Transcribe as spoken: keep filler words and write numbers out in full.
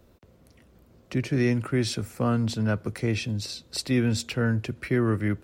Due to the increase of funds and applications, Stevens turned to peer review